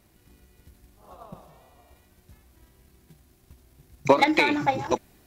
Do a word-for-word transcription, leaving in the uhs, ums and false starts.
Ilan taon na kayo?